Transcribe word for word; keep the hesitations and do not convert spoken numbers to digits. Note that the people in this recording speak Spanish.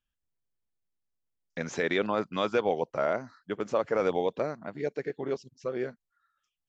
¿En serio? ¿No es, no es de Bogotá? Yo pensaba que era de Bogotá. Ah, fíjate qué curioso, no sabía.